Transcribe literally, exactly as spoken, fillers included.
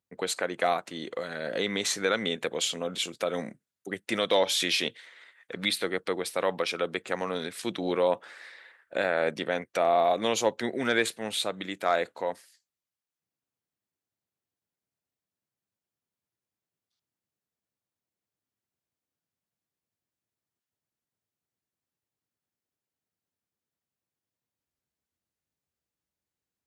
comunque scaricati eh, e immessi nell'ambiente possono risultare un pochettino tossici, e visto che poi questa roba ce la becchiamo noi nel futuro, eh, diventa, non lo so, più una responsabilità, ecco.